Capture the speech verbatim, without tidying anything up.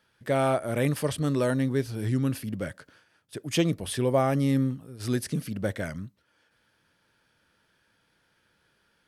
Říká reinforcement learning with human feedback. Učení posilováním s lidským feedbackem.